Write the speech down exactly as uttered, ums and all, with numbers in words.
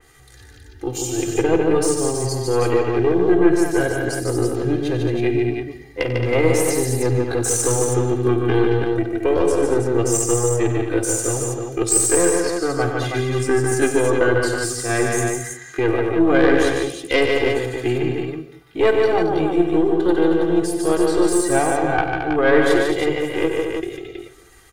Pós-graduação em História pela Universidade do Estado do Rio de Janeiro, é mestre em Educação pelo Programa de Pós-Graduação em Educação, Processos Formativos e Desigualdades Sociais pela U E R J F F M e atualmente doutorando em História Social na U E R J F F M.